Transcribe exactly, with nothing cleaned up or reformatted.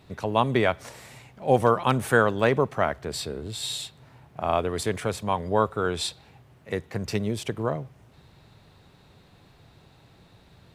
in Colombia over unfair labor practices. Uh, there was interest among workers. It continues to grow.